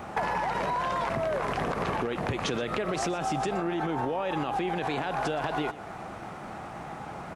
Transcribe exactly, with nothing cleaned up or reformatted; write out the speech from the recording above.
Great picture there. Gebre Selassie didn't really move wide enough, even if he had uh, had the...